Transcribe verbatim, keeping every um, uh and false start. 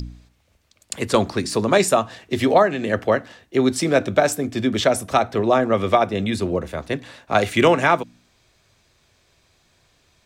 its own kli. So Lemaisa, if you are in an airport, it would seem that the best thing to do b'shas l'tchak to rely on Rav Ovadia and use a water fountain. Uh, if you don't have a